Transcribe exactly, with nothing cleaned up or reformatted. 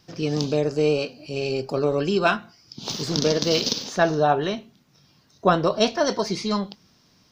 Tiene un verde eh, color oliva, es un verde saludable. Cuando esta deposición